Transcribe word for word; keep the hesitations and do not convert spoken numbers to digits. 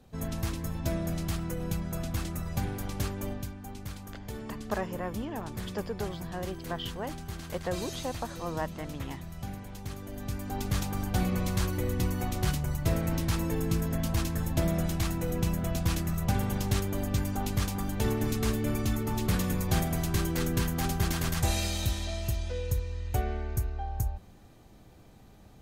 Так программирован, что ты должен говорить ваш лайк – это лучшая похвала для меня.